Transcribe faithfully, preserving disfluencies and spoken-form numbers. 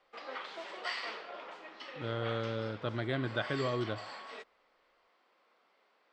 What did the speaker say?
آه طب ما جامد ده، حلو قوي ده.